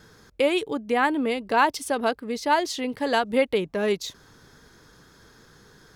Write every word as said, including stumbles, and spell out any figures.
एहि उद्यानमे गाछसभक विशाल शृंखला भेटैत अछि।